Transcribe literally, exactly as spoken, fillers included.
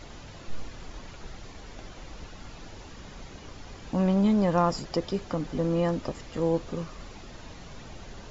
У меня ни разу таких комплиментов теплых.